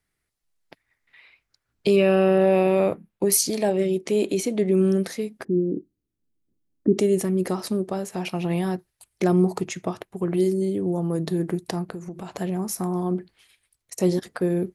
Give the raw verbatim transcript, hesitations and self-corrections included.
Et euh, aussi, la vérité, essaie de lui montrer que, que t'aies des amis garçons ou pas, ça change rien à l'amour que tu portes pour lui ou en mode le temps que vous partagez ensemble. C'est-à-dire que